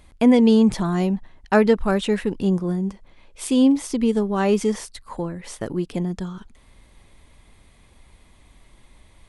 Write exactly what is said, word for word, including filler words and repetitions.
In the meantime, our departure from England seems to be the wisest course that we can adopt.